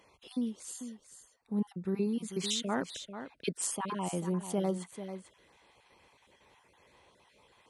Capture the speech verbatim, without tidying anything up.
peace. When the breeze is sharp, it sighs and says,